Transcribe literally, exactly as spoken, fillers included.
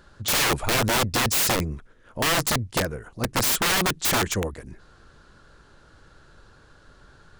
Jove, how they did sing, all together, like the swell of a church organ.